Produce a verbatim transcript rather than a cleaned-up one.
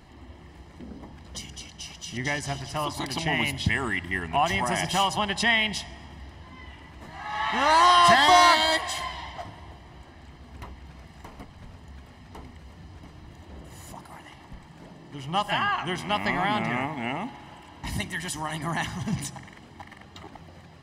You guys have to tell us when to change. Someone was buried here in the Audience trash. has to tell us when to change. Oh, change! Fuck are they? There's nothing. Stop. There's nothing no, around no, here. No. I think they're just running around.